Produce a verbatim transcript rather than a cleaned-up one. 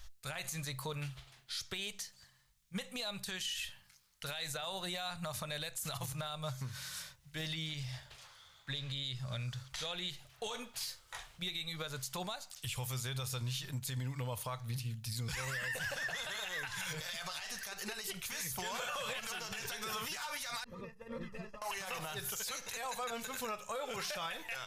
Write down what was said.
dreizehn Sekunden spät. Mit mir am Tisch drei Saurier, noch von der letzten Aufnahme. Billy, Blinky und Jolly. Und mir gegenüber sitzt Thomas. Ich hoffe sehr, dass er nicht in zehn Minuten nochmal fragt, wie die Dinosaurier heißen. Er bereitet gerade innerlich einen Quiz vor. Genau, und dann sagt er so, wie habe ich am Anfang der Dinosaurier genannt? Jetzt zückt er auf einmal einen fünfhundert-Euro-Schein ja.